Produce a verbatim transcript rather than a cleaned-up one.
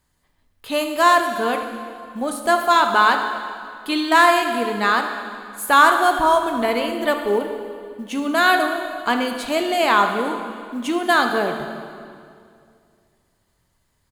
ખેંગારગઢ, મુસ્તફાબાદ, કિલ્લાએ ગિરનાર, સાર્વભૌમ નરેન્દ્રપુર, જૂનાણું અને છેલ્લે આવ્યું જૂનાગઢ.